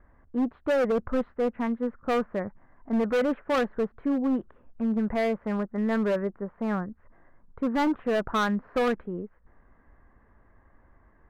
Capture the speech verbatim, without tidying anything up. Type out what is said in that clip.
Each day they pushed their trenches closer, and the British force was too weak in comparison with the number of its assailants to venture upon sorties.